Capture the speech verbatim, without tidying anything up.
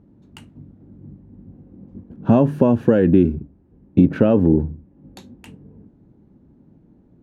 How far Friday e travel?